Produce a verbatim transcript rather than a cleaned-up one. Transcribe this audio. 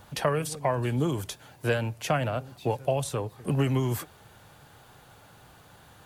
tariffs are removed, then China will also remove